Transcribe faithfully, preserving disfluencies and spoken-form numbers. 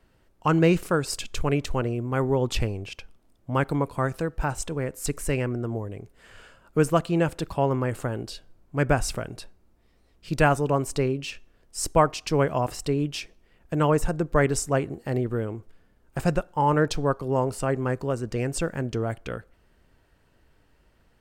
On May first, twenty twenty, my world changed. Michael MacArthur passed away at six a.m. in the morning. I was lucky enough to call him my friend, my best friend. He dazzled on stage, sparked joy off stage, and always had the brightest light in any room. I've had the honor to work alongside Michael as a dancer and director.